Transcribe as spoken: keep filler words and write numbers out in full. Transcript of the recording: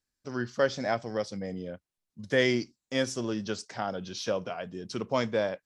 the refreshing after WrestleMania, they instantly just kind of just shelved the idea to the point that